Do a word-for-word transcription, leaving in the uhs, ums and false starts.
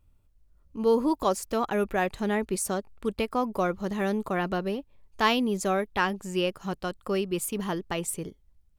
বহু কষ্ট আৰু প্ৰাৰ্থনাৰ পিছত পুতেকক গৰ্ভধাৰণ কৰা বাবে তাই নিজৰ তাক জীয়েকহঁততকৈ বেছি ভাল পাইছিল।